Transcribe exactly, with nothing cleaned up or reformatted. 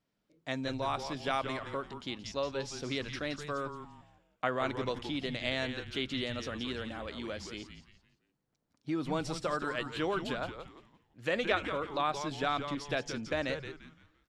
and then lost his job and got hurt to Keaton Slovis, so he had to transfer. Ironically, both Keaton and J T Daniels are neither now at U S C. He was once a starter at Georgia. Then he got hurt, lost his job to Stetson Bennett.